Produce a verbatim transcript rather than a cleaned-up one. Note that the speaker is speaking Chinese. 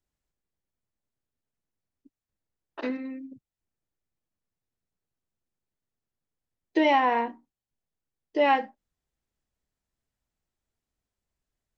嗯，对啊，对啊，